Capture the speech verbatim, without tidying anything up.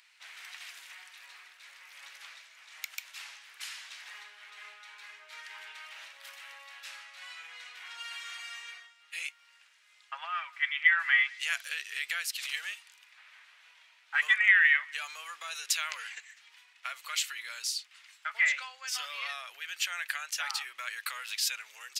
Hey. Hello, can you hear me? Yeah, hey, hey guys, can you hear me? I I'm can over, hear you. Yeah, I'm over by the tower. I have a question for you guys. Okay. What's going so, on here? Uh, we've been trying to contact uh, you about your car's extended warranty.